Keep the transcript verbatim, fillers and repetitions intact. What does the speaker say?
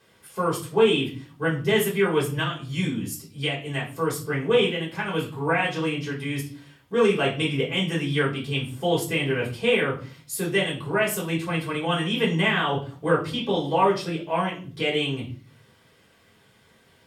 first wave, remdesivir was not used yet in that first spring wave, and it kind of was gradually introduced, really like maybe the end of the year it became full standard of care. So then aggressively twenty twenty-one, and even now, where people largely aren't getting